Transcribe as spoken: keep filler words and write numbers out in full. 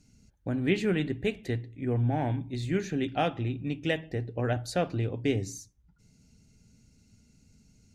When visually depicted, your mom is usually ugly, neglected, or absurdly obese.